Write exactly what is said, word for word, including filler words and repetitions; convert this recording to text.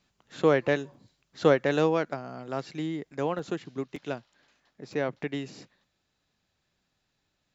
So I tell, so I tell her what. Uh, lastly, the one also she blue tick lah. I say after this,